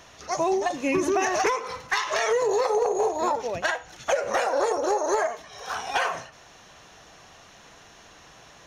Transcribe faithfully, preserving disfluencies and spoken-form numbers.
Oh, he's back. Oh boy.